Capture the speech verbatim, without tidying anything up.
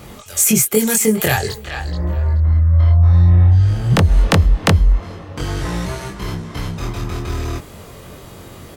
Sistema Central.